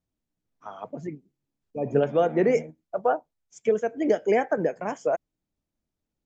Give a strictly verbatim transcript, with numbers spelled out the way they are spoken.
Apa sih? Nggak jelas banget. Jadi apa, skill set-nya nggak kelihatan, nggak kerasa.